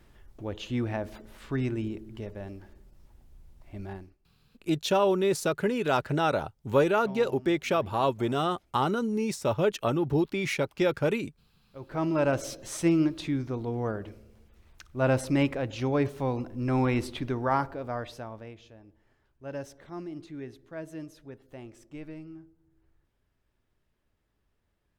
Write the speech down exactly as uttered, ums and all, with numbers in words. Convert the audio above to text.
which you have freely given. Amen. ઈચ્છાઓને સખણી રાખનારા વૈરાગ્ય ઉપેક્ષા ભાવ વિના આનંદની સહજ અનુભૂતિ શક્ય ખરી? Oh, come, let us sing to the Lord. Let us make a joyful noise to the rock of our salvation. Let us come into his presence with thanksgiving.